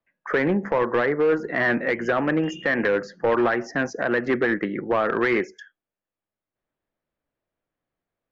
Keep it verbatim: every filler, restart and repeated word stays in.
Training for drivers and examining standards for licence eligibility were raised.